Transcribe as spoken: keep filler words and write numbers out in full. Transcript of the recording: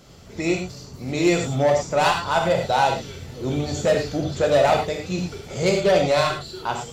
ter mesmo, mostrar a verdade. E o Ministério Público Federal tem que reganhar as